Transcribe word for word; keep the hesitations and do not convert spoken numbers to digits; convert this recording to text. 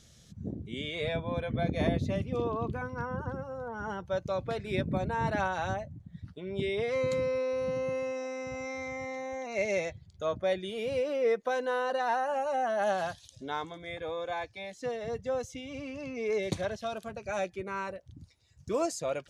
ये और बगैशरियो गंगा पतो पलिए पनारा ये तो पलिए पनारा नाम मेरो राकेश जोशी घर सौर फटका किनार तो सौर